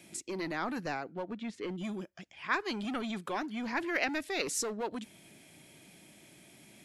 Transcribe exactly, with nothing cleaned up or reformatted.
in and out of that, what would you, and you having, you know, you've gone, you have your M F A, so what would you